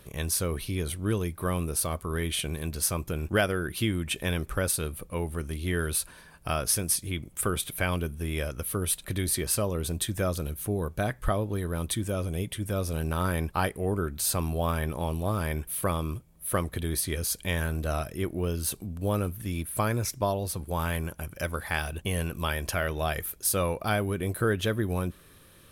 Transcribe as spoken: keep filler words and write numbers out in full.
And so he has really grown this operation into something rather huge and impressive over the years. Uh, since he first founded the uh, the first Caduceus Cellars in two thousand four, back probably around two thousand eight, two thousand nine, I ordered some wine online from from Caduceus, and uh, it was one of the finest bottles of wine I've ever had in my entire life. So I would encourage everyone